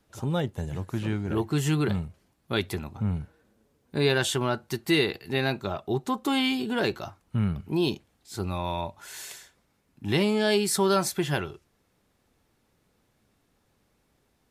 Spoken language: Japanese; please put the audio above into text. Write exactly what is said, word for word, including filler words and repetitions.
そんなんいったんじゃろくじゅうぐらいろくじゅうぐらいはいってんのか、うん、やらせてもらってて、でなんか一昨日ぐらいか、うん、にその恋愛相談スペシャル